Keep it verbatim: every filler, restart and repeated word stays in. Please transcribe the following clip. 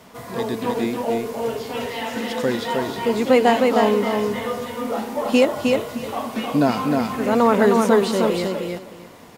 They did the beat, beat. It's crazy, crazy. Did you play that? Play that um, here, here? Nah, nah. Because I know I heard some shit.